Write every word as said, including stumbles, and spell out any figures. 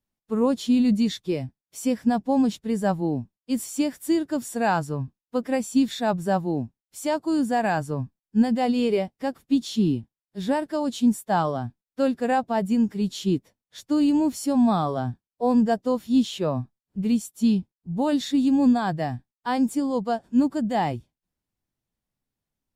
Прочие людишки, всех на помощь призову, из всех цирков сразу, покрасивше обзову, всякую заразу. На галере, как в печи, жарко очень стало, только раб один кричит, что ему все мало, он готов еще грести, больше ему надо. Антилопа, ну-ка дай.